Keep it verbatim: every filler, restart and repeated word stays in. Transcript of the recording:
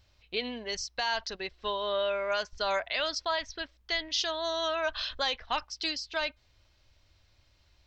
In this battle before us, our arrows fly swift and sure, like hawks to strike